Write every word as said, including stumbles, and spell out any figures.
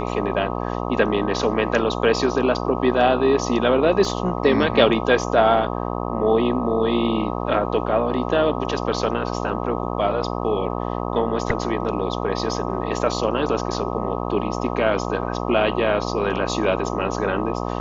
en general, y también eso aumentan los precios de las propiedades, y la verdad es un tema que ahorita está muy muy uh, tocado ahorita. Muchas personas están preocupadas por cómo están subiendo los precios en estas zonas, las que son como turísticas de las playas o de las ciudades más grandes.